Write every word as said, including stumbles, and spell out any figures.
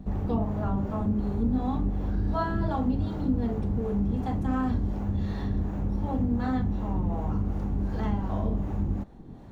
กองเราตอนนี้เนาะว่าเราไม่ได้มีเงินทุนที่จะจ้างคนมากพอแล้ว